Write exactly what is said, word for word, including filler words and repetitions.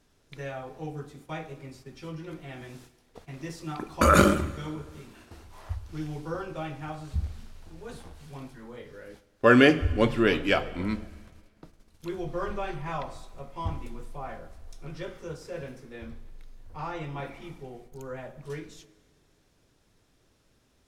thou over to fight against the children of Ammon, and didst not cause us to go with thee. We will burn thine houses. It was one through eight, right? Pardon me? One through eight, yeah. Mm-hmm. We will burn thine house upon thee with fire. And Jephthah said unto them, I and my people were at great